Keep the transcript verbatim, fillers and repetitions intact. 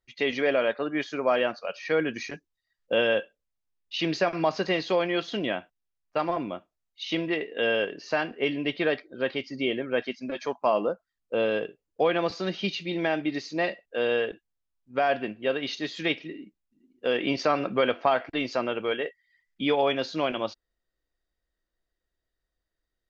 tecrübeyle alakalı bir sürü varyant var. Şöyle düşün. E, şimdi sen masa tenisi oynuyorsun ya, tamam mı? Şimdi e, sen elindeki rak- raketi diyelim, raketinde çok pahalı. E, oynamasını hiç bilmeyen birisine e, verdin. Ya da işte sürekli e, insan böyle farklı insanları böyle iyi oynasın oynamasın